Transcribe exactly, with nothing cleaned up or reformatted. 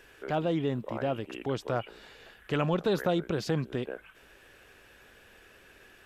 cada identidad expuesta, que la muerte está ahí presente.